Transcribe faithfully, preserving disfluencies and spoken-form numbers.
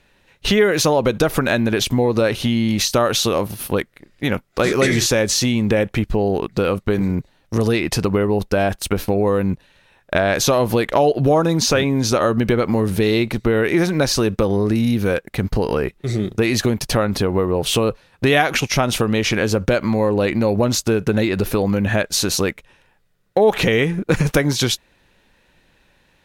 Here it's a little bit different in that it's more that he starts sort of like, you know, like like you said, seeing dead people that have been related to the werewolf deaths before, and uh, sort of like all warning signs that are maybe a bit more vague, where he doesn't necessarily believe it completely mm-hmm. that he's going to turn into a werewolf. So the actual transformation is a bit more like, no, once the, the night of the full moon hits, it's like, okay, things just...